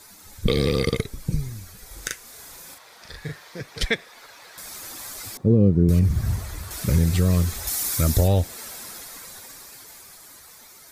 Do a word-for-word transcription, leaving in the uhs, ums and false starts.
Hello everyone, my name's Ron, and I'm Paul.